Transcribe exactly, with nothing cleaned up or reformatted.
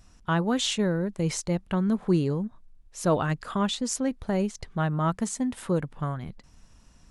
I was sure they stepped on the wheel, so I cautiously placed my moccasined foot upon it.